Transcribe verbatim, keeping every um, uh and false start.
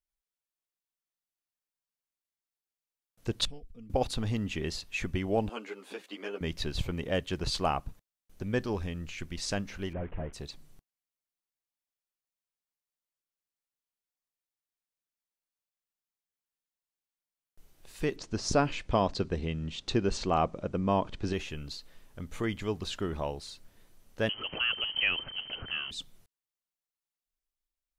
The top and bottom hinges should be one hundred fifty millimeters from the edge of the slab. The middle hinge should be centrally located. Fit the sash part of the hinge to the slab at the marked positions and pre-drill the screw holes. Then